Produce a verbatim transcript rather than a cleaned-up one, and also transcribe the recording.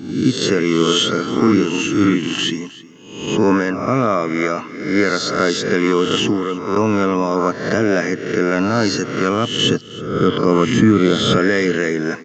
Itselijoissa kuljetusyrityksiin. Suomen alaavia vierastaistelijoita suurempi ongelma ovat tällä hetkellä naiset ja lapset, jotka ovat Syyriassa leireillä.